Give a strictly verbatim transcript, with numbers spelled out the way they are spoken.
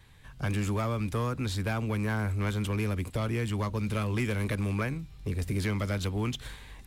ens ho jugàvem tot, necessitàvem guanyar, només ens valia la victòria, jugar contra el líder en aquest moment i que estiguéssim empatats a punts,